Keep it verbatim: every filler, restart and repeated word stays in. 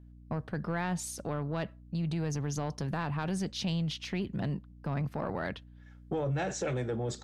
or progress, or what you do as a result of that? How does it change treatment going forward? Well, and that's certainly the most